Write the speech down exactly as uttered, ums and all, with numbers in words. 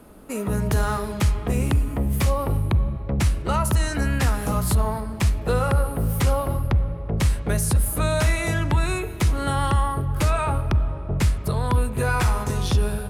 Been down before, lost in the night, hearts on the floor. Mais ce feu il brûle encore. Ton regard, mais je